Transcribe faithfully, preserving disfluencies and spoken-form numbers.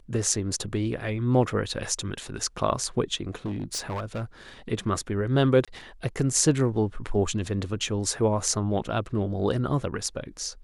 This seems to be a moderate estimate for this class, which includes, however, it must be remembered, a considerable proportion of individuals who are somewhat abnormal in other respects.